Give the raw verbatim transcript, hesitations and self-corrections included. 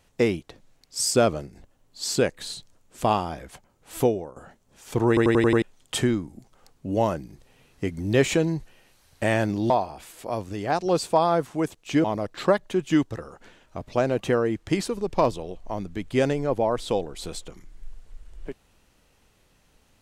eight, seven, six, five, four, three, two, one. Ignition and off of the Atlas five with Ju on a trek to Jupiter, a planetary piece of the puzzle on the beginning of our solar system.